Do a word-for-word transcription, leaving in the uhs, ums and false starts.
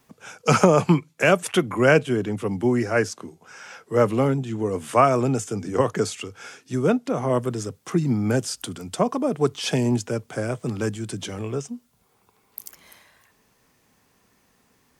Um, after graduating from Bowie High School, where I've learned you were a violinist in the orchestra, you went to Harvard as a pre-med student. Talk about what changed that path and led you to journalism.